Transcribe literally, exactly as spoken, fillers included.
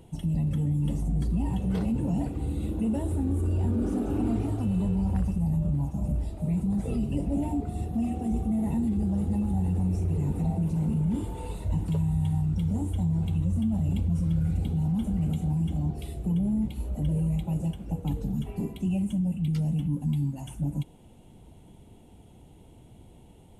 Kira drawing dan seterusnya. Atau yang kedua, bebas sanksi administratif penagihan apabila bunga pajak kendaraan bermotor. Oke teman-teman, yuk buruan bayar pajak kendaraan dan juga balik nama kendaraan kamu segera, karena kebijakan ini akan tugas tanggal tiga Desember ya, masih belum cukup lama, tapi tidak salah kalau kamu bayar pajak tepat waktu tiga Desember dua ribu enam belas batas.